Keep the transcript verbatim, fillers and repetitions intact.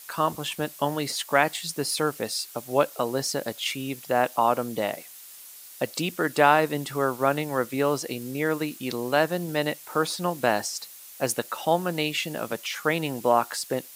accomplishment only scratches the surface of what Alyssa achieved that autumn day. A deeper dive into her running reveals a nearly eleven-minute personal best as the culmination of a training block spent